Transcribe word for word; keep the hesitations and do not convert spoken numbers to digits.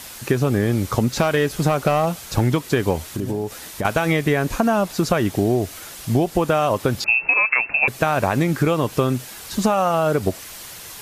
께서는 검찰의 수사가 정적 제거 그리고 야당에 대한 탄압 수사이고 무엇보다 어떤 했다라는 그런 어떤 수사를 목